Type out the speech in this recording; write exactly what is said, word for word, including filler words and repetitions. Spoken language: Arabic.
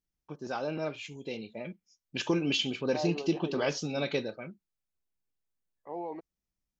كنت زعلان ان انا مش هشوفه تاني، فاهم؟ مش كل مش مش مدرسين ايوه كتير دي كنت حقيقة. بحس ان انا كده، فاهم؟ هو